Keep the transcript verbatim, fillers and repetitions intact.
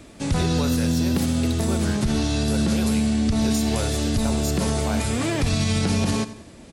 It was as if it quivered, but really, this was the telescope fighter.